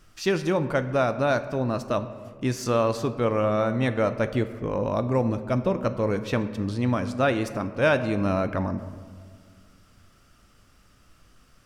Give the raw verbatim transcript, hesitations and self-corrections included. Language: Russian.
Все ждем, когда, да, кто у нас там из uh, супер-мега uh, таких uh, огромных контор, которые всем этим занимаются, да, есть там Т один uh, команда.